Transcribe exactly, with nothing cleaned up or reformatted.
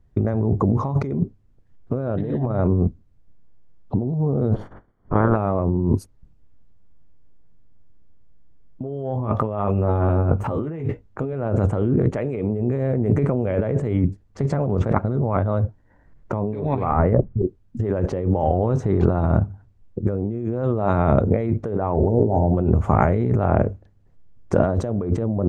Việt Nam cũng cũng khó kiếm. Nói là nếu mà muốn phải là mua hoặc là, là thử đi, có nghĩa là, là thử trải nghiệm những cái những cái công nghệ đấy thì chắc chắn là mình phải đặt ở nước ngoài thôi. Còn Đúng ngược rồi. lại á, thì, thì là chạy bộ á, thì là gần như á là ngay từ đầu á là mình phải là tra- trang bị cho mình